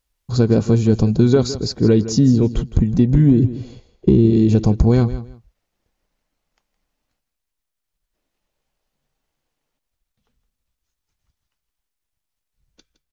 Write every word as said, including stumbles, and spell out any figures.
C'est pour ça qu'à la fois j'ai dû attendre deux heures, c'est parce que l'I T ils ont tout depuis le début et, et j'attends pour rien.